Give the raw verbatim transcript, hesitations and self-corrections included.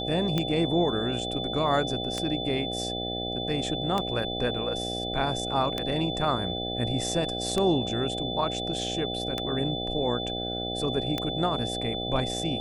Then he gave orders to the guards at the city gates that they should not let Daedalus pass out at any time, and he set soldiers to watch the ships that were in port, so that he could not escape by sea.